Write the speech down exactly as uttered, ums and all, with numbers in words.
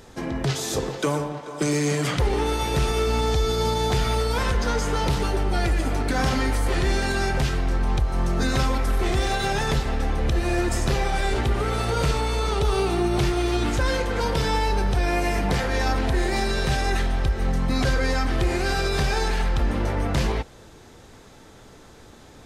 So don't leave. Just love the way you got me feeling. Love the feeling. It's like ooh, take away the pain. Baby, I'm feeling. Baby, I'm feeling.